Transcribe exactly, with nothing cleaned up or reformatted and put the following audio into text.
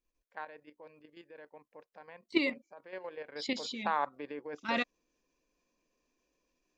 cercare di condividere comportamenti Sì, consapevoli e sì, sì. responsabili. Questo Hai è